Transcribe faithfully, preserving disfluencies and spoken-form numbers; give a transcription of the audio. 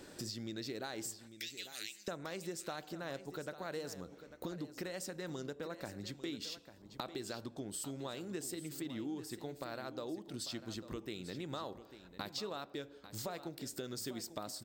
de Minas Gerais dá mais destaque na época da quaresma, quando cresce a demanda pela carne de peixe. Apesar do consumo ainda ser inferior se comparado a outros tipos de proteína animal, a tilápia vai conquistando seu espaço